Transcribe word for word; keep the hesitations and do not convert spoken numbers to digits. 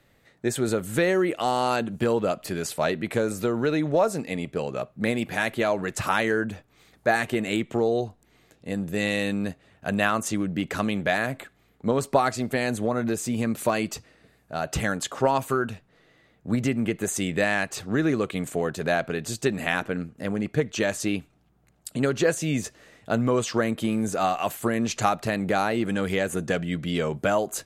This was a very odd build-up to this fight because there really wasn't any build-up. Manny Pacquiao retired back in April and then announced he would be coming back. Most boxing fans wanted to see him fight uh, Terrence Crawford. We didn't get to see that. Really looking forward to that, but it just didn't happen. And when he picked Jesse, you know, Jesse's on most rankings uh, a fringe top ten guy, even though he has the W B O belt.